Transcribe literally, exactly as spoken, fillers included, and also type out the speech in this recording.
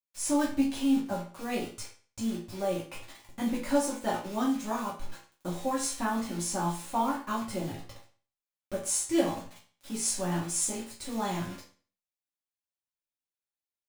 So it became a great, deep lake, and because of that one drop, the horse found himself far out in it. But still he swam safe to land.